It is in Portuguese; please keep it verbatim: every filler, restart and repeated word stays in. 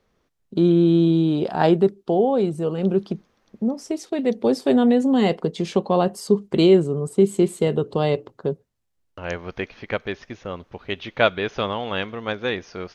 E aí depois eu lembro que, não sei se foi depois, foi na mesma época, tinha o chocolate surpresa, não sei se esse é da tua época. Ah, eu vou ter que ficar pesquisando, porque de cabeça eu não lembro, mas é isso. Eu